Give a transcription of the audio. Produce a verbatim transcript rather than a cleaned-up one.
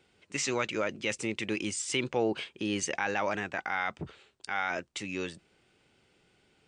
This is what you are just need to do. Is simple, is allow another app uh, to use